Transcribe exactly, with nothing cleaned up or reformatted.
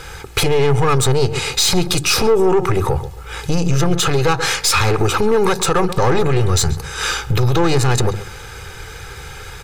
비 내린 호남선이 신익기 추모호로 불리고 이 유정천리가 사 일구 혁명가처럼 널리 불린 것은 누구도 예상하지 못